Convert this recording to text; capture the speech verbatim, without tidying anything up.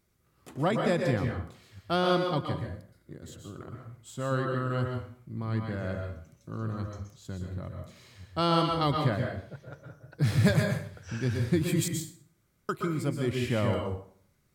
Write, Write that, that down. down. Um, okay. okay. Yes, Erna. Sorry, Erna. My bad. Erna Sencup. Um, okay. The workings of this show